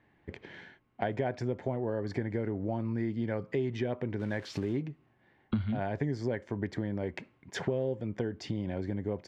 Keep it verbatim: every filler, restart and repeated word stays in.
Like, I got to the point where I was going to go to one league, you know, age up into the next league. Mm-hmm. Uh, I think this was like for between like twelve and thirteen. I was going to go up